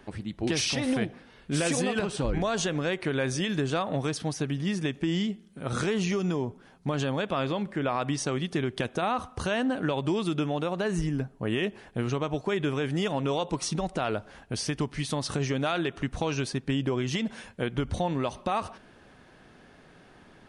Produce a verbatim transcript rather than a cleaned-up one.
Philippot, qu'est-ce qu'on fait ? L'asile, moi j'aimerais que l'asile, déjà, on responsabilise les pays régionaux. Moi j'aimerais par exemple que l'Arabie Saoudite et le Qatar prennent leur dose de demandeurs d'asile. Vous voyez ? Je vois pas pourquoi ils devraient venir en Europe occidentale. C'est aux puissances régionales les plus proches de ces pays d'origine de prendre leur part.